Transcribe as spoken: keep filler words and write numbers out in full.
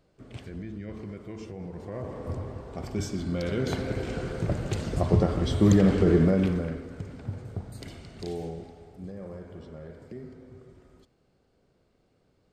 Εμείς νιώθουμε τόσο όμορφα αυτές τις μέρες. Από τα Χριστούγεννα περιμένουμε το νέο έτος να έρθει.